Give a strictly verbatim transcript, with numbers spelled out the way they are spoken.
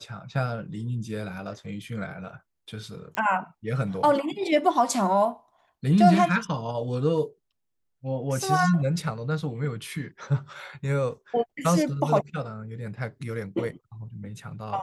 抢，像林俊杰来了，陈奕迅来了，就是啊，也很多。哦，林俊杰不好抢哦。林俊杰还好，我都我我其实能抢到，但是我没有去，因为当时这个票档有点太有点贵，然后就没抢到。